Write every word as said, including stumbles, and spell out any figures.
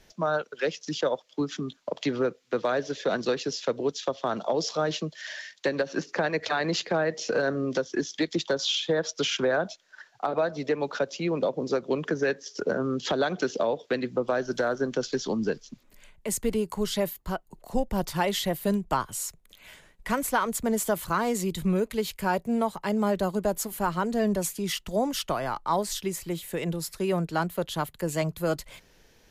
mal rechtssicher auch prüfen, ob die Be- Beweise für ein solches Verbotsverfahren ausreichen. Denn das ist keine Kleinigkeit, ähm, das ist wirklich das schärfste Schwert. Aber die Demokratie und auch unser Grundgesetz ähm, verlangt es auch, wenn die Beweise da sind, dass wir es umsetzen. S P D-Co-Parteichefin Baas. Kanzleramtsminister Frey sieht Möglichkeiten, noch einmal darüber zu verhandeln, dass die Stromsteuer ausschließlich für Industrie und Landwirtschaft gesenkt wird.